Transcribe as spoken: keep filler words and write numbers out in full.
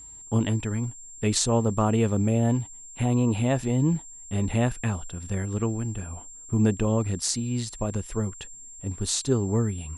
On entering, they saw the body of a man hanging half in and half out of their little window, whom the dog had seized by the throat and was still worrying.